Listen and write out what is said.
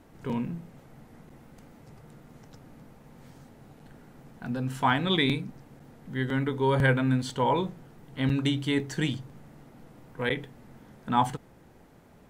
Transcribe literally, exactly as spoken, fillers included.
tone. And then finally, we're going to go ahead and install M D K three, right? And after